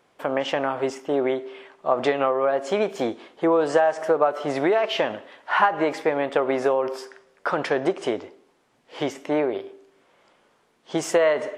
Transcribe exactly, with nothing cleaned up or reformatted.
confirmation of his theory of general relativity. He was asked about his reaction had the experimental results contradicted his theory. He said,